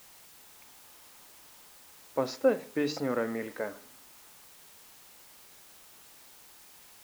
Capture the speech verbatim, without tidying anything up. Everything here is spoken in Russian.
поставь песню рамилька